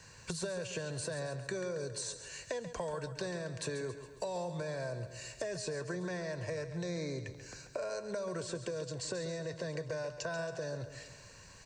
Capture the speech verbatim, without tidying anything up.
possessions and goods, and parted them to all men, as every man had need. Uh, notice it doesn't say anything about tithing